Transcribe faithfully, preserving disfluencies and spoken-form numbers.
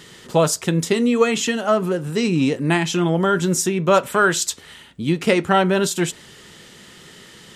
plus continuation of the national emergency. But first, U K Prime Minister